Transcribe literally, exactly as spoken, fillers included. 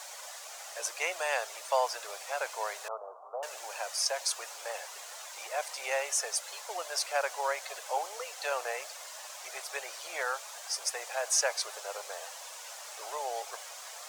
As a gay man, he falls into a category known as men who have sex with men. The F D A says people in this category can only donate if it's been a year since they've had sex with another man. The rule